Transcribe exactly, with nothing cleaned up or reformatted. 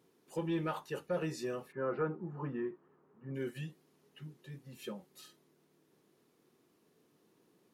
Le premier martyr parisien fut un jeune ouvrier d'une vie tout édifiante.